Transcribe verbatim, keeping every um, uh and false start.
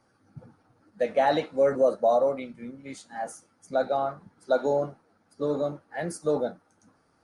The Gaelic word was borrowed into English as "slugan", "sluggone", "slogan", and "slogan".